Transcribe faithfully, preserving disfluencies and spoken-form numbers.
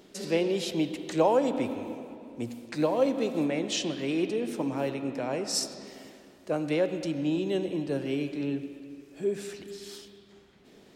Wenn ich mit Gläubigen, mit gläubigen Menschen rede vom Heiligen Geist, dann werden die Mienen in der Regel höflich.